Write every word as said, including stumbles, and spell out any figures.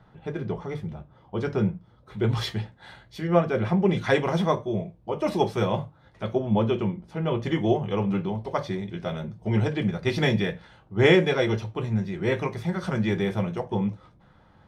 해드리도록 하겠습니다. 어쨌든 그 멤버십에 십이만 원짜리를 한 분이 가입을 하셔갖고 어쩔 수가 없어요. 일단 그 부분 먼저 좀 설명을 드리고 여러분들도 똑같이 일단은 공유를 해드립니다. 대신에 이제 왜 내가 이걸 접근했는지, 왜 그렇게 생각하는지에 대해서는 조금